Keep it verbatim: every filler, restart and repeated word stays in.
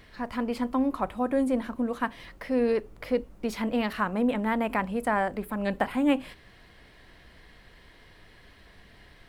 ค่ะทางดิฉันต้องขอโทษด้วยจริงๆนะคะคุณลูกค้าคือคือดิฉันเองอะค่ะไม่มีอำนาจในการที่จะรีฟันเงินแต่ถ้าไง